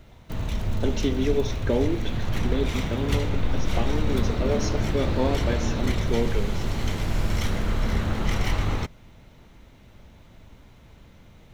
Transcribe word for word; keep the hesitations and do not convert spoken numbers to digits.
Antivirus Gold may be downloaded as bundle with other software or by some trojans.